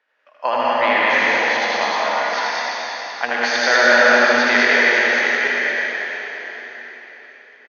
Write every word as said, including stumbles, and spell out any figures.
unreinforced content, an experimental material.